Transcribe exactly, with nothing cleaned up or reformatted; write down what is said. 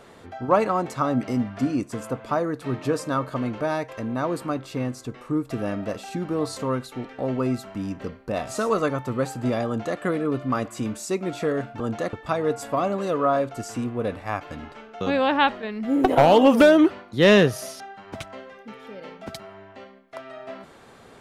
Right on time indeed, since the Pirates were just now coming back, and now is my chance to prove to them that Shoebill Storks will always be the best. So as I got the rest of the island decorated with my team's signature, the Pirates finally arrived to see what had happened. Wait, what happened? No. All of them? Yes.